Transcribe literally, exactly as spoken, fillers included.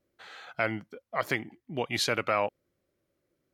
And I think what you said about